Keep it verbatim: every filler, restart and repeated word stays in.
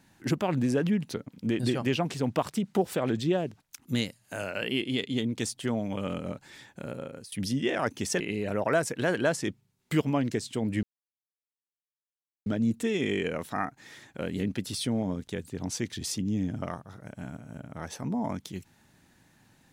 Je parle des adultes, des, des, des gens qui sont partis pour faire le djihad. Mais il euh, y, y a une question euh, euh, subsidiaire qui est celle. Et alors là, c'est, là, là, c'est purement une question d'humanité. Et, enfin, il euh, y a une pétition qui a été lancée, que j'ai signée euh, euh, récemment, qui est